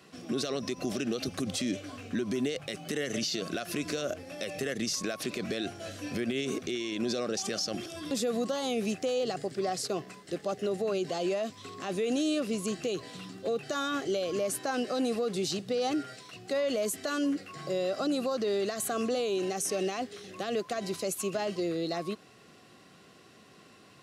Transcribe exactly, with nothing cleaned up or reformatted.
nous allons découvrir notre culture. Le Bénin est très riche, l'Afrique est très riche, l'Afrique est belle. Venez et nous allons rester ensemble. Je voudrais inviter la population de Porto-Novo et d'ailleurs à venir visiter autant les, les stands au niveau du J P N que les stands euh, au niveau de l'Assemblée nationale dans le cadre du Festival de la ville.